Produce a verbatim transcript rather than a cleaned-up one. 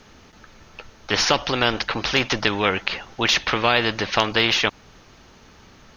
The supplement completed the work, which provided the foundation